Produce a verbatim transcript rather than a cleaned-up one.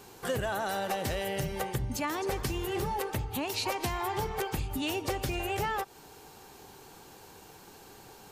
करार है। जानती हूँ है शरारत ये जो तेरा